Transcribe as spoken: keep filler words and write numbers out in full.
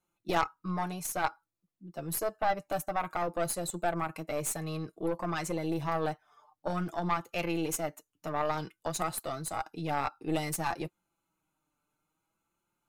Ja monissa tämmöisissä päivittäistavarakaupoissa ja supermarketeissa niin ulkomaiselle lihalle on omat erilliset tavallaan osastonsa ja yleensä jo